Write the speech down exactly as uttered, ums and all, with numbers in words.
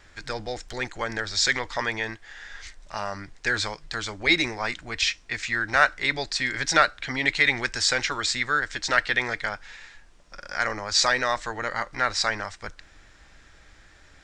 they'll both blink when there's a signal coming in. Um, there's a there's a waiting light, which if you're not able to, if it's not communicating with the central receiver, if it's not getting like a, I don't know, a sign off or whatever, not a sign off, but